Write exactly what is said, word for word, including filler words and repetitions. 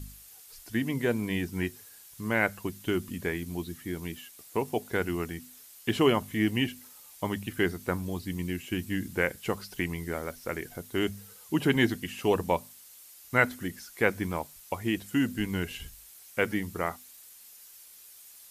streamingen nézni, mert hogy több idei mozifilm is fel fog kerülni, és olyan film is, ami kifejezetten mozi minőségű, de csak streamingen lesz elérhető. Úgyhogy nézzük is sorba. Netflix, keddi nap, a hét főbűnös, Edinburgh.